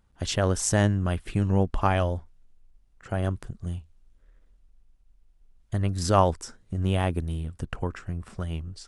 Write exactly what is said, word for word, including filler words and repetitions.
I shall ascend my funeral pile triumphantly and exult in the agony of the torturing flames.